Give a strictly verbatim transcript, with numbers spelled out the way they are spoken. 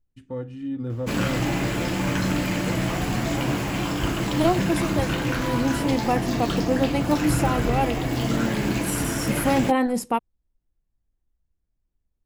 gente pode levar para. Não, com certeza. A gente bate um papo depois. Eu tenho que almoçar agora. E se for entrar nesse papo.